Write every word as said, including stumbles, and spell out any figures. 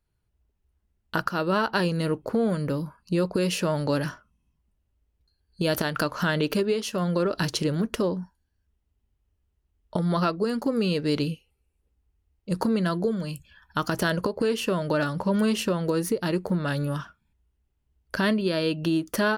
akaba aine rukundo y'okweshongora yatandika kuhandiika ebyeshongoro akiri muto. Omu mwaka gw'enkumi ibiri ikumi na gumwe akatandika okweshongora nk'omweshongozi arikumanywa kandi yayegiita